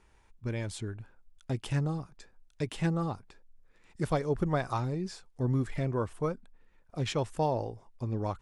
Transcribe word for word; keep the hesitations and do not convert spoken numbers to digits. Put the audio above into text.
but answered, I cannot, I cannot. If I open my eyes or move hand or foot, I shall fall on the rock